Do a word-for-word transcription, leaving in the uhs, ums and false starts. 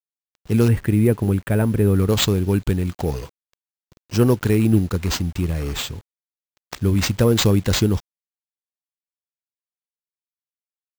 Él lo describía como el calambre doloroso del golpe en el codo. Yo no creí nunca que sintiera eso. Lo visitaba en su habitación oscura.